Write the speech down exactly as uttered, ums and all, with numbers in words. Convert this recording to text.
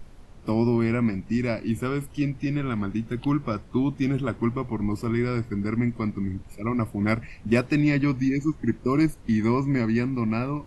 Todo era mentira. ¿Y sabes quién tiene la maldita culpa? Tú tienes la culpa por no salir a defenderme en cuanto me empezaron a funar. Ya tenía yo diez suscriptores y dos me habían donado